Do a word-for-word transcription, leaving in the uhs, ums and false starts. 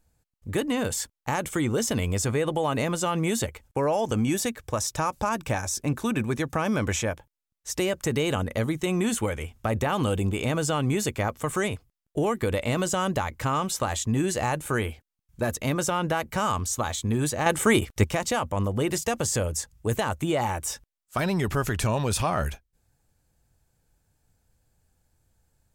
Good news. Ad-free listening is available on Amazon Music for all the music plus top podcasts included with your Prime membership. Stay up to date on everything newsworthy by downloading the Amazon Music app for free or go to amazon.com slash news ad free. That's amazon.com slash news ad free to catch up on the latest episodes without the ads. Finding your perfect home was hard,